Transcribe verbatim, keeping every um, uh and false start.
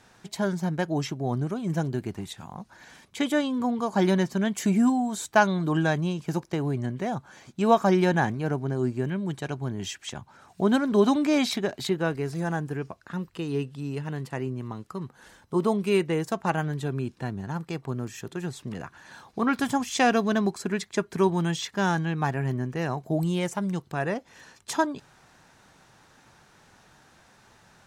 천삼백오십오 원으로 인상되게 되죠. 최저임금과 관련해서는 주휴수당 논란이 계속되고 있는데요. 이와 관련한 여러분의 의견을 문자로 보내주십시오. 오늘은 노동계의 시각, 시각에서 현안들을 함께 얘기하는 자리인 만큼 노동계에 대해서 바라는 점이 있다면 함께 보내주셔도 좋습니다. 오늘도 청취자 여러분의 목소리를 직접 들어보는 시간을 마련했는데요. 공이 삼육팔 천이